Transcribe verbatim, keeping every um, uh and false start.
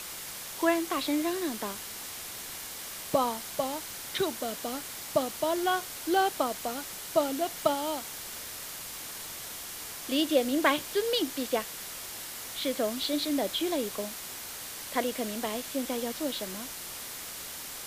忽然大声嚷嚷道：“粑粑，臭粑粑，粑粑拉拉粑粑，粑了粑！”理解明白，遵命，陛下。侍从深深地鞠了一躬，他立刻明白现在要做什么。